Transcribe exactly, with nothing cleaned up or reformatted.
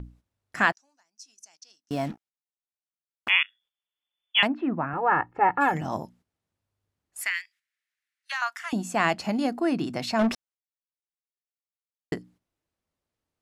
卡通玩具在这边，玩具娃娃在二楼。三，要看一下陈列柜里的商品。